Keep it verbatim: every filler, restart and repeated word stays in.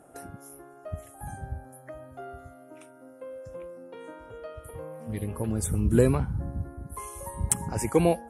Miren cómo es su emblema. Así como